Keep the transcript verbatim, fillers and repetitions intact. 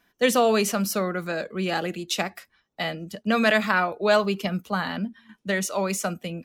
there's always some sort of a reality check. And no matter how well we can plan, there's always something